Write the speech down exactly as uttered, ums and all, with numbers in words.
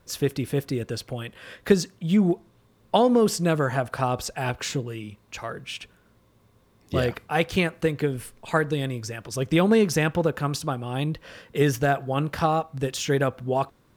It's fifty-fifty at this point, because you almost never have cops actually charged. Like, yeah. I can't think of hardly any examples. Like, the only example that comes to my mind is that one cop that straight up walked